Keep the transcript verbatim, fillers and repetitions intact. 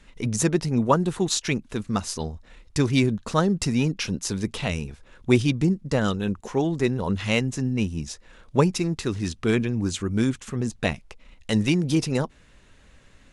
exhibiting wonderful strength of muscle, till he had climbed to the entrance of the cave, where he bent down and crawled in on hands and knees, waiting till his burden was removed from his back, and then getting up.